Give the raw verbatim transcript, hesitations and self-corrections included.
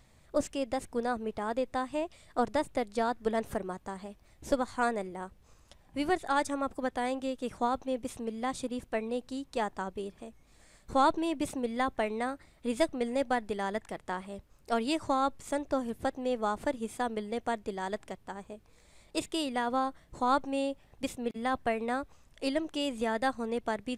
उसके दस गुनाह मिटा देता है और दस दर्जात बुलंद फरमाता है। सुबहान अल्लाह। व्यूअर्स, आज हम आपको बताएंगे कि ख्वाब में बिस्मिल्लाह शरीफ पढ़ने की क्या ताबीर है। ख्वाब में बिस्मिल्लाह पढ़ना रिज़्क़ मिलने पर दिलालत करता है और ये ख्वाब सनत और हिफ़्ज़ में वाफर हिस्सा मिलने पर दिलालत करता है। इसके अलावा ख्वाब में बिस्मिल्लाह पढ़ना इल्म के ज़्यादा होने पर भी